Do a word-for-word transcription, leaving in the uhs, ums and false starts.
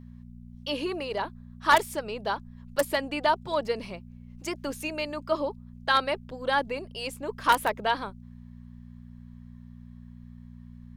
ਇਹ ਮੇਰਾ ਹਰ ਸਮੇਂ ਦਾ ਪਸੰਦੀਦਾ ਭੋਜਨ ਹੈ। ਜੇ ਤੁਸੀਂ ਮੈਨੂੰ ਕਹੋ ਤਾਂ ਮੈਂ ਪੂਰਾ ਦਿਨ ਇਸ ਨੂੰ ਖਾ ਸਕਦਾ ਹਾਂ।